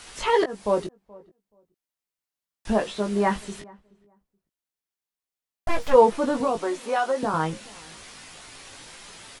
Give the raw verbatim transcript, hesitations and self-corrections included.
Telebody perched on the ass's door for the robbers the other night.